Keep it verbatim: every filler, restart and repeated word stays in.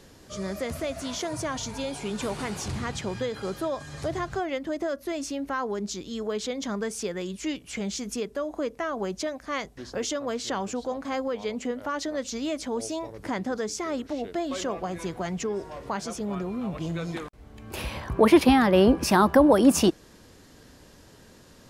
只能在赛季剩下时间寻求和其他球队合作。而他个人推特最新发文，只意味深长地写了一句：“全世界都会大为震撼。”而身为少数公开为人权发声的职业球星，坎特的下一步备受外界关注。华视新闻刘允编译。我是陈雅玲，想要跟我一起